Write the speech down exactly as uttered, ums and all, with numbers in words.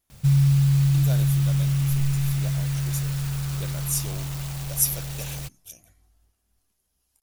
In seinen Fundamenten finden sich vier Hauptschlüsse, die der Nation das Verderben bringen.